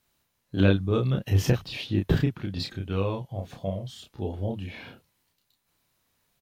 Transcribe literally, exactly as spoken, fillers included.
L'album est certifié triple disque d'or en France pour vendus.